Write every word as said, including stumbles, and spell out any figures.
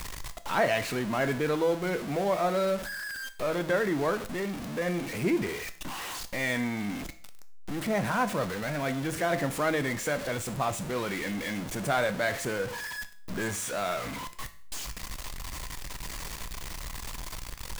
I actually might have did a little bit more of the, of the dirty work than, than he did. And you can't hide from it, man. Like, you just gotta confront it and accept that it's a possibility. And, and to tie that back to this, um,